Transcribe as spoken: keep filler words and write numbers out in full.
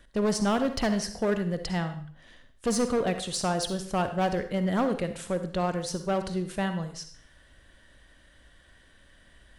There was not a tennis court in the town. Physical exercise was thought rather inelegant for the daughters of well-to-do families.